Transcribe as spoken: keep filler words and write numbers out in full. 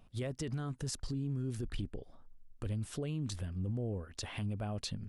Yet did not this plea move the people, but inflamed them the more to hang about him,